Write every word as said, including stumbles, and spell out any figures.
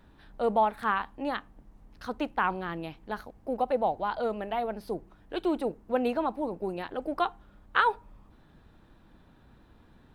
เออบอสคะเนี่ยเขาติดตามงานไงแล้วกูก็ไปบอกว่าเออมันได้วันศุกร์แล้วจู่ๆวันนี้ก็มาพูดกับกูอย่างเงี้ยแล้วกูก็เอ้า